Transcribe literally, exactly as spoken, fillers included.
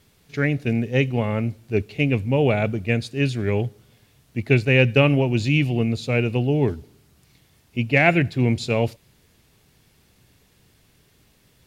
strengthened Eglon, the king of Moab, against Israel, because they had done what was evil in the sight of the Lord. He gathered to himself